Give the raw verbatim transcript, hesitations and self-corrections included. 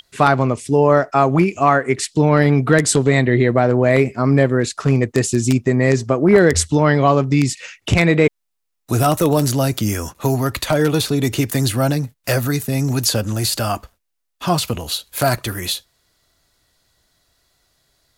Five on the floor. Uh, we are exploring Greg Sylvander here, by the way. I'm never as clean at this as Ethan is, but we are exploring all of these candidates. Without the ones like you who work tirelessly to keep things running, everything would suddenly stop. Hospitals, factories.